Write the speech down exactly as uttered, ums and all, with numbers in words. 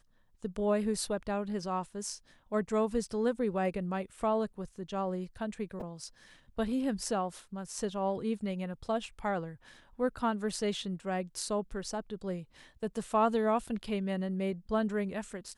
The boy who swept out his office or drove his delivery wagon might frolic with the jolly country girls, but he himself must sit all evening in a plush parlor where conversation dragged so perceptibly that the father often came in and made blundering efforts